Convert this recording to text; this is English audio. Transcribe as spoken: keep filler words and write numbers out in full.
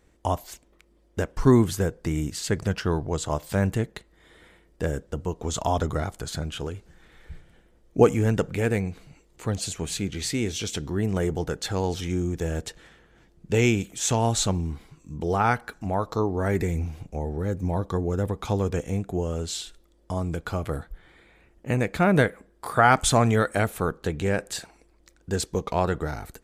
that proves that the signature was authentic, that the book was autographed, essentially. What you end up getting, for instance, with C G C, is just a green label that tells you that they saw some black marker writing or red marker, whatever color the ink was, on the cover. And it kind of craps on your effort to get this book autographed.